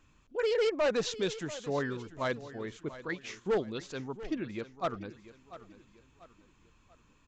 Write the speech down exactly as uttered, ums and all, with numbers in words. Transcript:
What do you mean by this, Mister Sawyer? Replied the voice with great shrillness and rapidity of utterance.